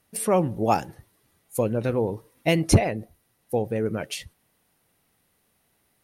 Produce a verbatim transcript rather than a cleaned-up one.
from one for not at all and ten for very much.